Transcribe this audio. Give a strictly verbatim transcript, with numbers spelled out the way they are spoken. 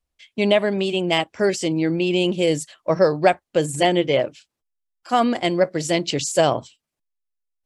You're never meeting that person. You're meeting his or her representative. Come and represent yourself.